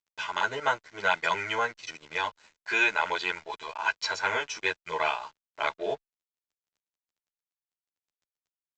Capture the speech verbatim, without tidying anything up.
밤하늘만큼이나 명료한 기준이며 그 나머지는 모두 아차상을 주겠노라 라고